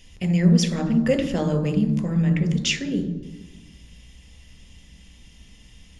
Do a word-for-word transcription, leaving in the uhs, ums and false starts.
and there was Robin Goodfellow waiting for him under the tree.